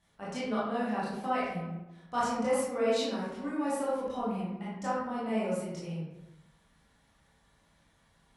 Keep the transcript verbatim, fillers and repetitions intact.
I did not know how to fight him, but in desperation I threw myself upon him and dug my nails into him.